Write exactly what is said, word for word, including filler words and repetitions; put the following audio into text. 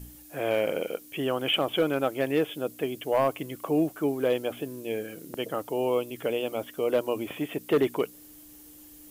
Euh, puis on est chanceux, on a un organisme sur notre territoire qui nous couvre, couvre la M R C de Bécancour, Nicolet, Yamaska, la Mauricie, c'est Télécoute.